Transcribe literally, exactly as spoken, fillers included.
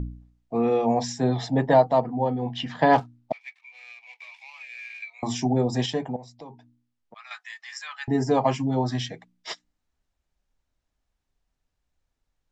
Euh, on se, on se mettait à table, moi et mon petit frère, on se jouait aux échecs non-stop. Voilà, des, des heures et des heures à jouer aux échecs.